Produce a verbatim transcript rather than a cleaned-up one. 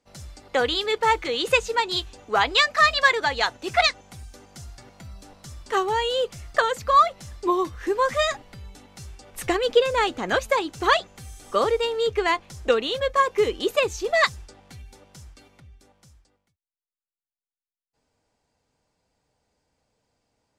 ドリームパーク伊勢志摩にワンニャンカーニバルがやってくる。かわいい、賢い、もふもふ、つかみきれない楽しさいっぱい。ゴールデンウィークはドリームパーク伊勢志摩。